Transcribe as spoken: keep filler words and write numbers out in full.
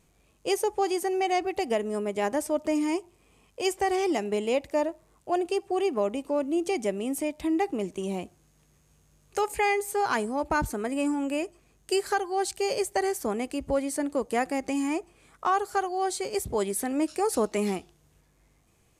इस पोजीशन में रैबिट गर्मियों में ज़्यादा सोते हैं। इस तरह लंबे लेटकर उनकी पूरी बॉडी को नीचे ज़मीन से ठंडक मिलती है। तो फ्रेंड्स, आई होप आप समझ गए होंगे कि खरगोश के इस तरह सोने की पोजीशन को क्या कहते हैं और खरगोश इस पोजीशन में क्यों सोते हैं।